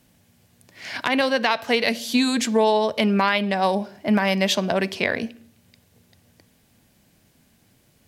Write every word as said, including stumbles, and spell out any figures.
I know that that played a huge role in my no, in my initial no to Carrie.